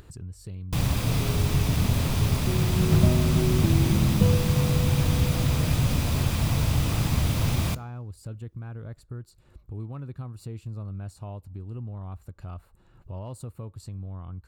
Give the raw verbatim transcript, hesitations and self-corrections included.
It's in the same. Style with subject matter experts, but we wanted the conversations on the mess hall to be a little more off the cuff, while also focusing more on